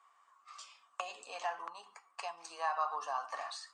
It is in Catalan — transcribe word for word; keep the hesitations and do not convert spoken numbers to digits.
Ell era l'únic que em lligava a vosaltres.